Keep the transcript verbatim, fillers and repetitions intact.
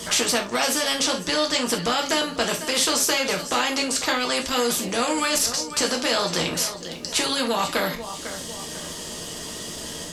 Structures have residential buildings above them, but officials say their findings currently pose no risks to the buildings. Julie Walker.